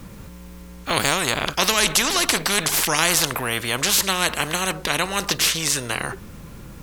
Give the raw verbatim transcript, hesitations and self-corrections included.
Oh, hell yeah. Although I do like a good fries and gravy. I'm just not, I'm not, a, I don't want the cheese in there.